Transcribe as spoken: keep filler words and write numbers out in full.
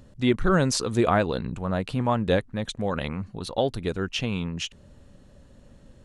The appearance of the island when I came on deck next morning was altogether changed.